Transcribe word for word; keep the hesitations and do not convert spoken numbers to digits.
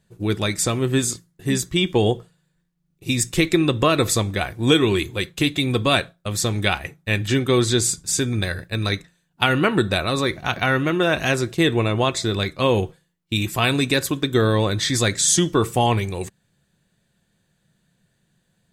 with like some of his his people. He's kicking the butt of some guy, literally, like kicking the butt of some guy. And Junko's just sitting there. And like, I remembered that. I was like, I, I remember that as a kid when I watched it, like, oh, he finally gets with the girl and she's like super fawning over.